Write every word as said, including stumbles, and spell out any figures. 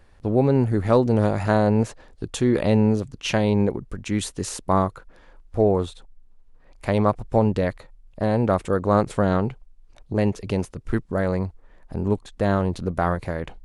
The woman who held in her hands the two ends of the chain that would produce this spark paused, came up upon deck, and, after a glance round, leant against the poop railing and looked down into the barricade.